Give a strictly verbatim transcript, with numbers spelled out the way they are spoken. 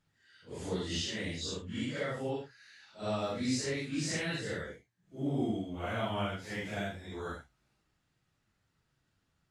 before you change. So be careful, uh, be safe, be sanitary. Ooh, I don't want to take that anywhere.